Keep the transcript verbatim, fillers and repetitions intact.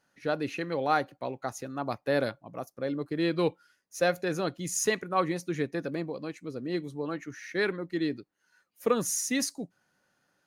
Já deixei meu like, Paulo Cassiano na batera. Um abraço para ele, meu querido. CFTzão aqui, sempre na audiência do G T também. Boa noite, meus amigos. Boa noite, o cheiro, meu querido. Francisco